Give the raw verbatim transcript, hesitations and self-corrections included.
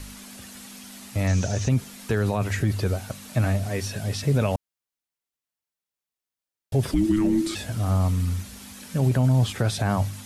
And I think there's a lot of truth to that. And I, I, I say that all. Hopefully we don't, um, you know, we don't all stress out